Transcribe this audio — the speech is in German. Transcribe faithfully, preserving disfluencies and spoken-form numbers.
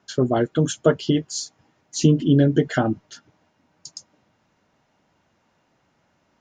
des Verwaltungspakets sind Ihnen bekannt.